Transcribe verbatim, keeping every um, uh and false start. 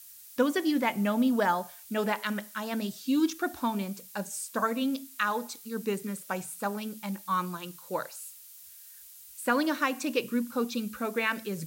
Those of you that know me well know that I'm, I am a huge proponent of starting out your business by selling an online course. Selling a high-ticket group coaching program is